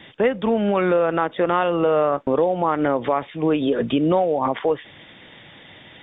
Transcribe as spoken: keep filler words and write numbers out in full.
Pe drumul național roman Vaslui, din nou a fost